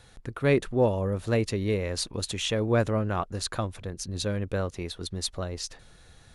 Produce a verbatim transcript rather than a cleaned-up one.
The great war of later years was to show whether or not this confidence in his own abilities was misplaced.